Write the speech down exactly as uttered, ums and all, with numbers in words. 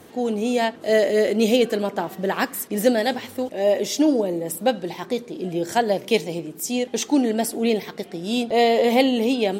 تكون هي نهاية المطاف. بالعكس يلزمنا نبحثوا شنو السبب الحقيقي اللي خلى الكارثة هذه تصير، شكون المسؤولين الحقيقيين، هل هي